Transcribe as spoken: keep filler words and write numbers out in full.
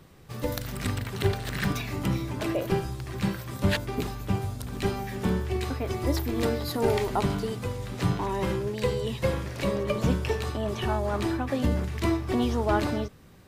Okay. Okay, so this video is just a little update on me and music and how I'm probably gonna use a lot of music.